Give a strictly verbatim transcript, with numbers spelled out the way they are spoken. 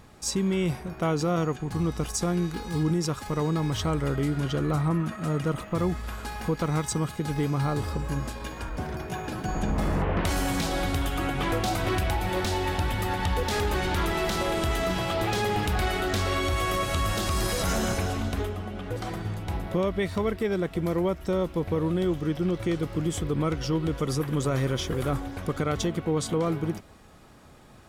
سیمې تازه راپورټونو ترڅنګ ونیزه خبرونه مشال رادیو مجله هم در خبرو خو تر هر څه مخکې د دې مهال خبرونه. په پیښور کې د لکی مروت په پرونی وبریدونو کې د پولیسو د مرګ ژوبل پر ضد مظاهره شوې ده. په کراچۍ کې په وسلوال برید